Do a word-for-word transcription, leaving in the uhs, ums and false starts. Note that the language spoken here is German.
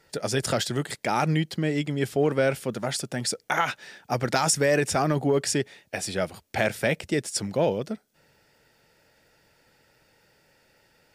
Also jetzt kannst du dir wirklich gar nichts mehr irgendwie vorwerfen oder weißt du, du denkst so, ah, aber das wäre jetzt auch noch gut gewesen. Es ist einfach perfekt jetzt zum Gehen, oder?